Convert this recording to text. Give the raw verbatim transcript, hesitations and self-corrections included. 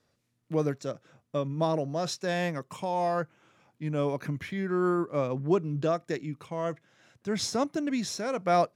whether it's a, a model Mustang, a car, you know, a computer, a wooden duck that you carved. There's something to be said about